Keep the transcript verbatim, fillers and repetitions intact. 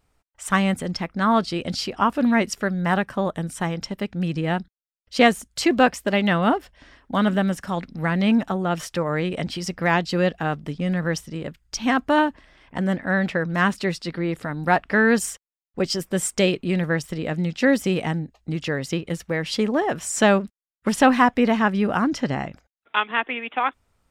science and technology, and she often writes for medical and scientific media. She has two books that I know of. One of them is called Running a Love Story, and she's a graduate of the University of Tampa and then earned her master's degree from Rutgers, which is the State University of New Jersey, and New Jersey is where she lives. So we're so happy to have you on today. I'm happy to be talking.